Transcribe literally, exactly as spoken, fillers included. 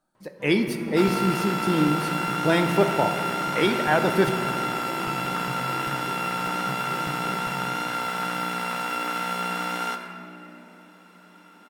Eight A C C teams playing football. Eight out of the fifteen.